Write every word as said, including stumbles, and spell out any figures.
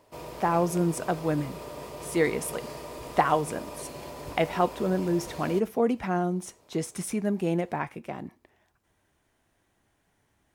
Thousands of women. Seriously, thousands. I've helped women lose twenty to forty pounds just to see them gain it back again.